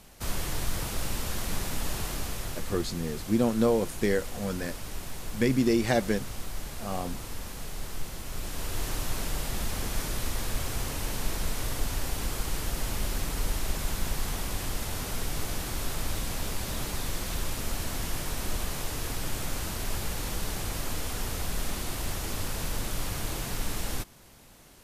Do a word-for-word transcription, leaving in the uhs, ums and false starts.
that person is. We don't know if they're on that. Maybe they haven't um,